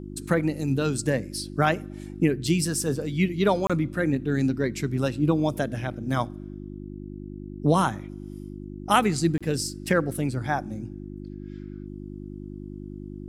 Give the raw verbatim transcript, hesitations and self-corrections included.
was pregnant in those days, right? You know, Jesus says, you, you don't want to be pregnant during the Great Tribulation. You don't want that to happen. Now, why? Obviously, because terrible things are happening.